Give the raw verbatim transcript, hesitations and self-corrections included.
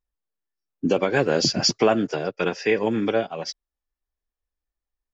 De vegades es planta per a fer ombra a les